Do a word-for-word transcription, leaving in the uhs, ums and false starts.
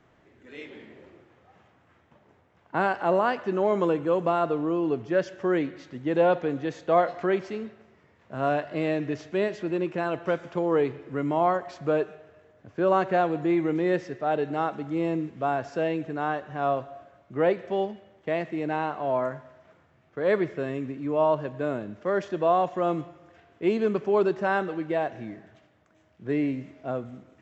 Good evening. I, I like to normally go by the rule of just preach, to get up and just start preaching uh, and dispense with any kind of preparatory remarks, but I feel like I would be remiss if I did not begin by saying tonight how grateful Kathy and I are for everything that you all have done. First of all, from even before the time that we got here, the uh,